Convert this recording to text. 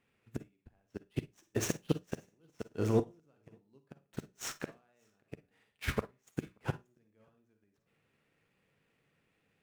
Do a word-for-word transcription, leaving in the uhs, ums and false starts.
the passage, it's essentially saying, listen, as long as I can look up to the sky and I can trace the comings and goings of these